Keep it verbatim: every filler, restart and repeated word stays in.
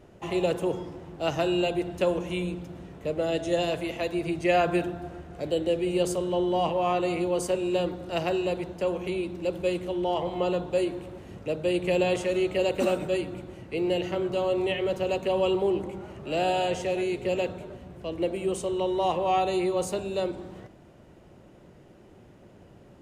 راحلته أهل بالتوحيد، كما جاء في حديث جابر أن النبي صلى الله عليه وسلم أهل بالتوحيد: لبيك اللهم لبيك، لبيك لا شريك لك لبيك، إن الحمد والنعمة لك والملك لا شريك لك. فالنبي صلى الله عليه وسلم